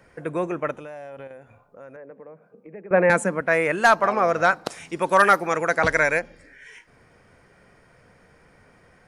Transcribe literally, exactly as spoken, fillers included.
கோகுல் படத்தில் ஒரு என்ன படம் இதுக்கு தானே ஆசைப்பட்டாய், எல்லா படமும் அவர் தான். இப்போ கொரோனா குமார் கூட கலக்கிறாரு.